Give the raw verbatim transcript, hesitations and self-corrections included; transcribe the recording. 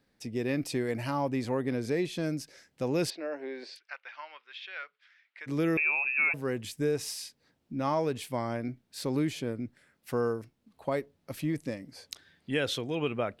to get into, and how these organizations, the listener who's at the helm of the ship, could literally leverage this knowledge find solution for quite a few things. Yeah, so a little bit about